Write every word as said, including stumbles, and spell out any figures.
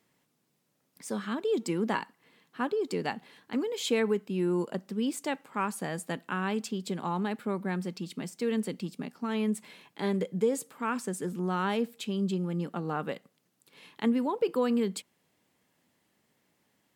So how do you do that? How do you do that? I'm going to share with you a three-step process that I teach in all my programs. I teach my students, I teach my clients, and this process is life-changing when you allow it. And we won't be going into